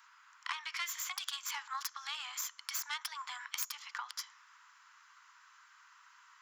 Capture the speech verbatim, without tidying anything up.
And because the syndicates have multiple layers, dismantling them is difficult.